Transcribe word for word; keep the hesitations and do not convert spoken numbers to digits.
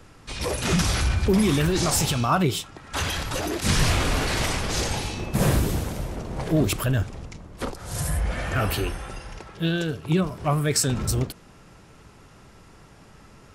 Ungelevelt nach sicher madig. Oh, ich brenne. Okay. Äh, hier, Waffe wechseln. So.